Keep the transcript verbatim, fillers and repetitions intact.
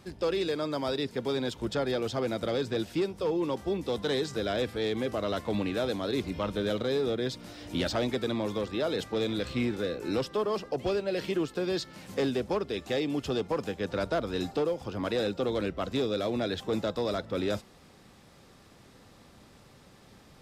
El Toril en Onda Madrid, que pueden escuchar, ya lo saben, a través del ciento uno punto tres de la F M para la Comunidad de Madrid y parte de alrededores. Y ya saben que tenemos dos diales, pueden elegir los toros o pueden elegir ustedes el deporte, que hay mucho deporte que tratar del toro. José María del Toro con el partido de la una les cuenta toda la actualidad.